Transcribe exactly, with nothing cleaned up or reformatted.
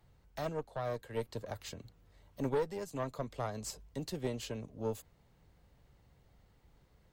and require corrective action. And where there is non-compliance, intervention will